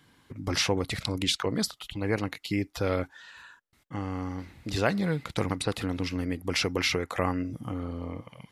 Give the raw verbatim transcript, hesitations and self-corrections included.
большого технологического места, то, наверное, какие-то э, дизайнеры, которым обязательно нужно иметь большой-большой экран, э,